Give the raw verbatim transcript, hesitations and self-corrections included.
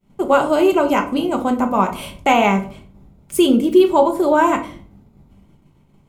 รู้สึกว่าเฮ้ยเราอยากวิ่งกับคนตาบอดแต่สิ่งที่พี่พบก็คือว่า